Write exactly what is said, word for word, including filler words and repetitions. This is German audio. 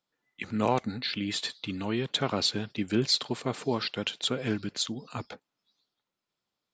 Im Norden schließt die Neue Terrasse die Wilsdruffer Vorstadt zur Elbe zu ab.